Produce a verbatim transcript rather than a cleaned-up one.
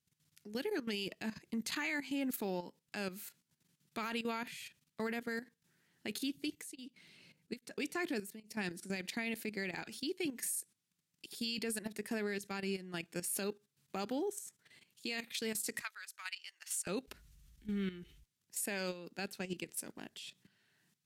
literally an entire handful of body wash or whatever. Like, he thinks he, we've, t- we've talked about this many times because I'm trying to figure it out. He thinks he doesn't have to cover his body in, like, the soap bubbles. He actually has to cover his body in the soap. Mm. So that's why he gets so much.